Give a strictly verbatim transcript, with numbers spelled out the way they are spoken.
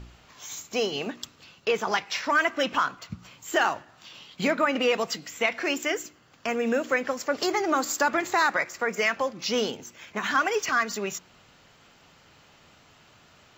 steam is electronically pumped. So you're going to be able to set creases and remove wrinkles from even the most stubborn fabrics, for example, jeans. Now, how many times do we